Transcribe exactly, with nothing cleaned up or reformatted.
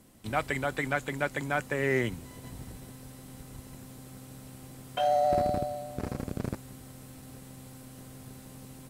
Nothing, nothing, nothing, nothing, nothing.